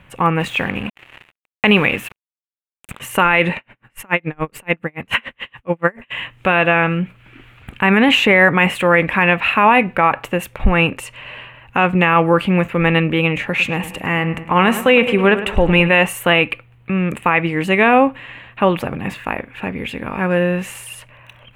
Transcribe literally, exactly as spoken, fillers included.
on this journey. Anyways, side side note, side rant over. But um, I'm going to share my story and kind of how I got to this point of now working with women and being a nutritionist. And honestly, if you would have told me this like mm, five years ago, how old was I when I was five, five years ago? I was